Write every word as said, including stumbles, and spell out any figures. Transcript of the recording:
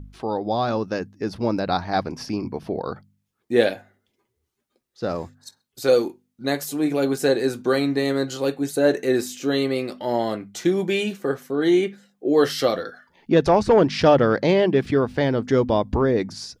for a while that is one that I haven't seen before. Yeah. So. So next week, like we said, is Brain Damage. Like we said, it is streaming on Tubi for free or Shudder. Yeah, it's also on Shudder. And if you're a fan of Joe Bob Briggs,